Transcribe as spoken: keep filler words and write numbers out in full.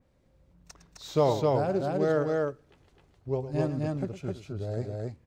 So, so that is that where, where we'll end, end the pictures, the pictures today. today.